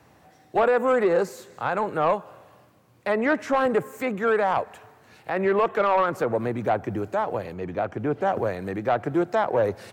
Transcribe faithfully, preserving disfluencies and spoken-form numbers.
Whatever it is, I don't know. And you're trying to figure it out. And you're looking all around and say, well, maybe God could do it that way, and maybe God could do it that way, and maybe God could do it that way.